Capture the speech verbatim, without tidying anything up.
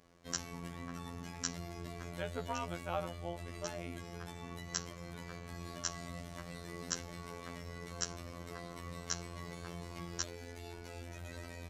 That's a promise I don't want to claim.